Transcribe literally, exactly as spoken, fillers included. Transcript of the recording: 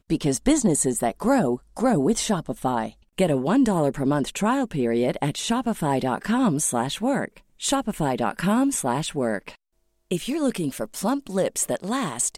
Because businesses that grow, grow with Shopify. Get a one dollar per month trial period at shopify.com slash work. Shopify.com slash work. If you're looking for plump lips that last,